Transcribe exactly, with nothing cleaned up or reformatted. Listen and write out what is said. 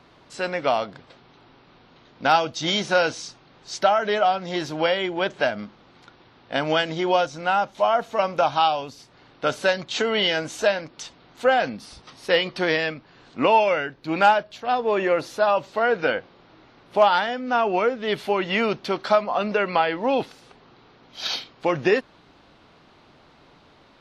synagogue. Now Jesus started on his way with them, and when he was not far from the house, the centurion sent friends, saying to him, Lord, do not trouble yourself further, for I am not worthy for you to come under my roof. For this